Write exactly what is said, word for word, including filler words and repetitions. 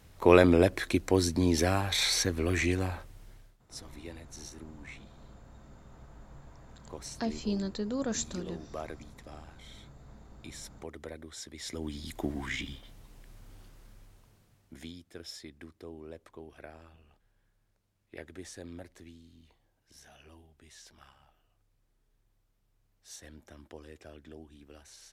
Kolem lebky pozdní zář se vložila, co věnec z růží. Афина, ты дура, что ли? Barví tvář i spod bradu svislou jí kůží. Vítr si dutou lebkou hrál, jak by se mrtvý z hlouby smál. Sem tam polétal dlouhý vlas